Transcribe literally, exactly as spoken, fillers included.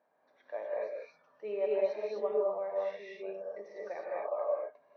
Skype. The person who won the war, she was Instagram follower.